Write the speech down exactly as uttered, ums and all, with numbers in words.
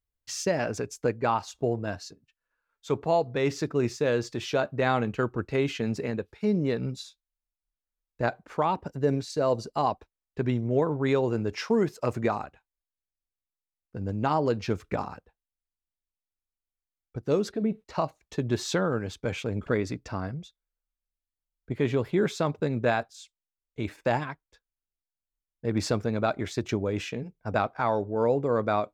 says. It's the gospel message. So Paul basically says to shut down interpretations and opinions that prop themselves up to be more real than the truth of God, than the knowledge of God. But those can be tough to discern, especially in crazy times, because you'll hear something that's a fact, maybe something about your situation, about our world, or about